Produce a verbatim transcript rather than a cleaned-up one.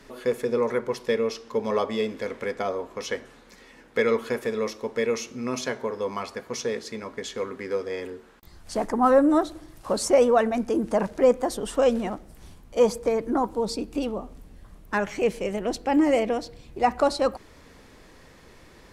jefe de los reposteros como lo había interpretado José. Pero el jefe de los coperos no se acordó más de José, sino que se olvidó de él. O sea, como vemos, José igualmente interpreta su sueño, este no positivo, al jefe de los panaderos, y las cosas